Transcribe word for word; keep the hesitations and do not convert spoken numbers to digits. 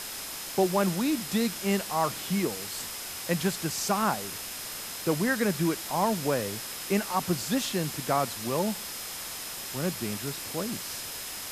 But when we dig in our heels and just decide that we're going to do it our way in opposition to God's will, we're in a dangerous place.